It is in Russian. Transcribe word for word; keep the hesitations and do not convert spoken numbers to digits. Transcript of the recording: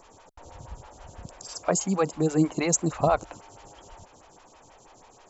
спасибо тебе за интересный факт.